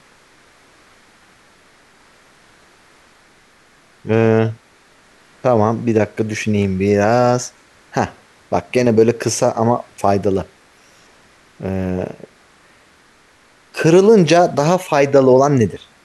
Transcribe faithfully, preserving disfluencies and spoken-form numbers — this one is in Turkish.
Ee, tamam, bir dakika düşüneyim biraz. Ha, bak gene böyle kısa ama faydalı. Ee, Kırılınca daha faydalı olan nedir?